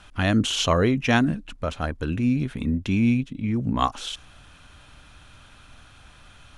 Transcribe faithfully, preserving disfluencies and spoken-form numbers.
I am sorry, Janet, but I believe indeed you must.